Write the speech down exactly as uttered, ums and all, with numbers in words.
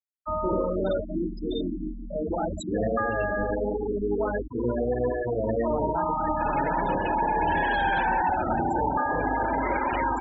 Watch it, watch it.